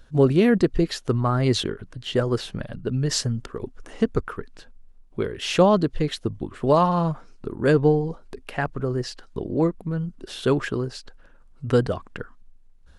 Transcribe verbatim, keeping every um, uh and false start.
Molière depicts the miser, the jealous man, the misanthrope, the hypocrite, whereas Shaw depicts the bourgeois, the rebel, the capitalist, the workman, the socialist, the doctor.